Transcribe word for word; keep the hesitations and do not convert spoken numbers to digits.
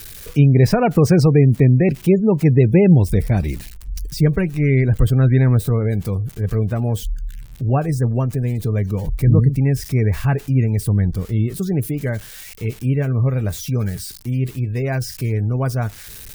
ingresar al proceso de entender qué es lo que debemos dejar ir. Siempre que las personas vienen a nuestro evento, le preguntamos, what is the one thing they need to let go? ¿Qué es mm-hmm. lo que tienes que dejar ir en este momento? Y eso significa eh, ir a lo mejor relaciones, ir ideas que no vas a